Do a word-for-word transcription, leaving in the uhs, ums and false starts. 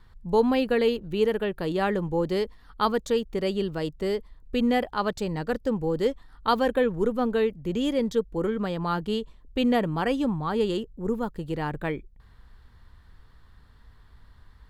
பொம்மைகளை வீரர்கள் கையாளும்போது, அவற்றை திரையில் வைத்து, பின்னர் அவற்றை நகர்த்தும்போது அவர்கள் உருவங்கள் திடீரென்று பொருள்மயமாகி, பின்னர் மறையும் மாயையை உருவாக்குகிறார்கள்.